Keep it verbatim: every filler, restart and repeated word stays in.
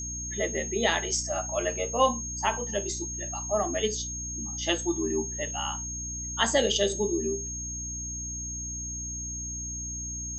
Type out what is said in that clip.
უფლებები არის კოლეგებო, საკუთრების უფლება, ხო, რომელიც შეზღუდული უფლებაა. ასევე შეზღუდული